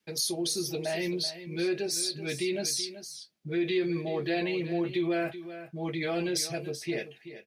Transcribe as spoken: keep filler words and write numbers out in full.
and sources the names Murdus, Murdinus, Murdium, Mordani, Mordua, Mordionis have appeared.